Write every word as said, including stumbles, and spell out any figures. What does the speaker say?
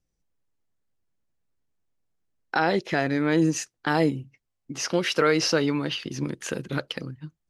Ai, cara, mas. Ai, desconstrói isso aí, o machismo, etcétera. Aquela.